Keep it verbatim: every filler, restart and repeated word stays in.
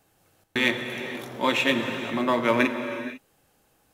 Очень много времени.